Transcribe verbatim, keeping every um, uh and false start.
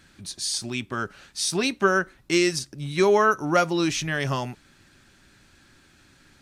Sleeper. Sleeper is your revolutionary home.